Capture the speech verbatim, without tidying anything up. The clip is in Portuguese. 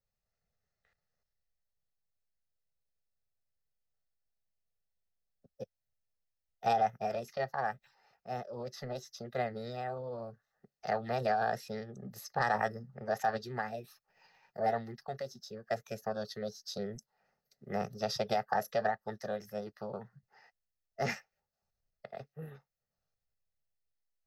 Era, era isso que eu ia falar. É, o Ultimate Team pra mim é o, é o melhor, assim, disparado. Eu gostava demais. Eu era muito competitivo com essa questão do Ultimate Team, né? Já cheguei a quase quebrar controles aí, pô.